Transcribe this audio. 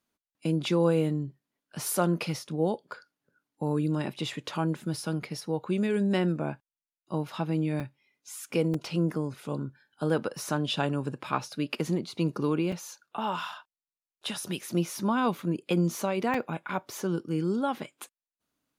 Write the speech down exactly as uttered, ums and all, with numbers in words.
enjoying a sun-kissed walk, or you might have just returned from a sun-kissed walk, or you may remember of having your skin tingle from a little bit of sunshine over the past week. Isn't it just been glorious? Ah, oh, just makes me smile from the inside out. I absolutely love it.